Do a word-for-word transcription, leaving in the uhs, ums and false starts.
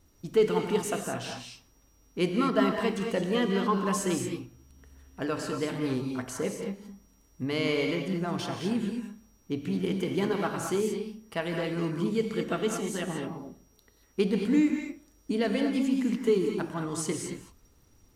il t'aide à remplir sa tâche et demande à un prêtre italien de le remplacer. Alors ce dernier accepte, mais le dimanche arrive, et puis il était bien embarrassé, car il avait oublié de préparer son sermon. Et de plus, il avait une difficulté à prononcer